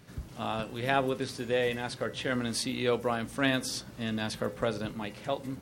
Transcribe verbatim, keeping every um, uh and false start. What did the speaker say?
Uh, we have with us today NASCAR Chairman and C E O Brian France and NASCAR President Mike Helton.